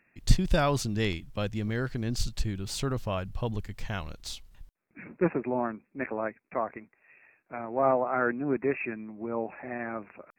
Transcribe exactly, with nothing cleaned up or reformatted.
two thousand eight by the American Institute of Certified Public Accountants. This is Lauren Nicolai talking. Uh, while our new edition will have